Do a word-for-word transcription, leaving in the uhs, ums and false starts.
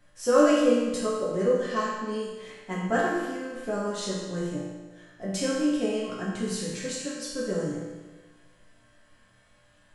So the king took the little hackney and but a few fellowship with him, until he came unto Sir Tristram's pavilion.